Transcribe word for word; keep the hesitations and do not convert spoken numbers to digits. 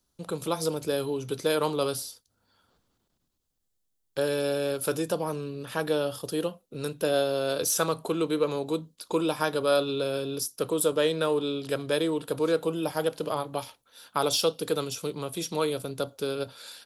ممكن في لحظة ما تلاقيهوش، بتلاقي رملة بس. آه، فدي طبعا حاجة خطيرة ان انت السمك كله بيبقى موجود، كل حاجة بقى ال- الاستاكوزا باينة والجمبري والكابوريا، كل حاجة بتبقى على البحر، على الشط كده، مش ما فيش مية، فانت بت